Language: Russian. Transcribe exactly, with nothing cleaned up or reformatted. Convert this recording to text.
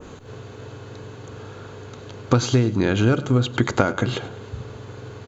последняя жертва спектакль